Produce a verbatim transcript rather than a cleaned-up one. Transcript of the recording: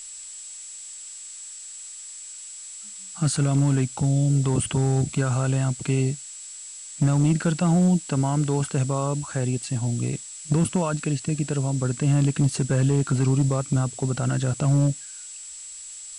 अस्सलामुअलैकुम दोस्तों, क्या हाल है आपके। मैं उम्मीद करता हूँ तमाम दोस्त अहबाब खैरियत से होंगे। दोस्तों, आज के रिश्ते की तरफ हम बढ़ते हैं, लेकिन इससे पहले एक ज़रूरी बात मैं आपको बताना चाहता हूँ।